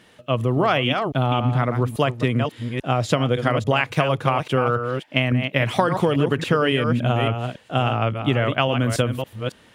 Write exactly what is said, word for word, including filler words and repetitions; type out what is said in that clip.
of the right, um, kind of reflecting uh, some of the kind of black helicopter and, and hardcore libertarian, uh, uh, you know, elements of